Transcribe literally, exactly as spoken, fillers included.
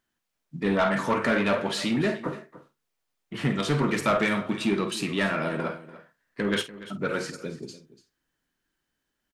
de la mejor calidad posible. Y no sé por qué estaba pegando un cuchillo de obsidiana, la verdad. Creo que es bastante resistente.